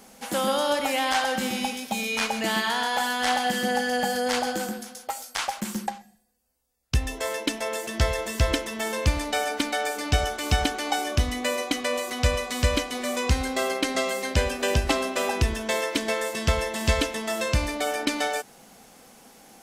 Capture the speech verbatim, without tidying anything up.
Historia original.